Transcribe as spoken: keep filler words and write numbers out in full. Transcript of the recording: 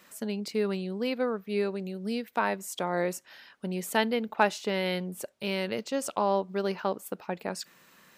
listening to, when you leave a review, when you leave five stars, when you send in questions, and it just all really helps the podcast.